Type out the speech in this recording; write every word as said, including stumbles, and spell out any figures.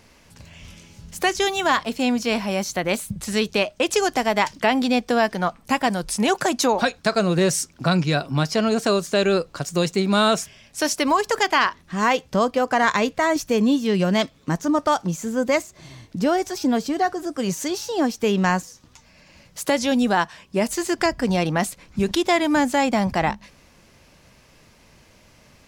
スタジオには エフエムジェー 林田です。続いて越後高田雁木ネットワークの高野恒夫会長。はい、高野です。雁木や町屋の良さを伝える活動をしています。そしてもう一方、はい、東京から I ターンしてにじゅうよねん、松本美鈴です。上越市の集落づくり推進をしています。スタジオには安塚区にあります雪だるま財団から